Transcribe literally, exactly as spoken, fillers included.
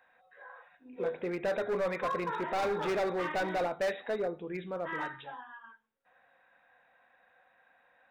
L'activitat econòmica principal gira al voltant de la pesca i el turisme de platja.